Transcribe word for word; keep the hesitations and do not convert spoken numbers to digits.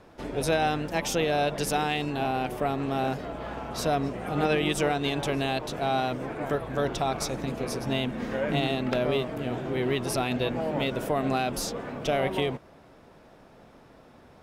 It was um, actually a design uh, from uh, some another user on the internet, uh, Ver Vertox, I think was his name, and uh, we you know we redesigned it, made the Formlabs Gyrocube.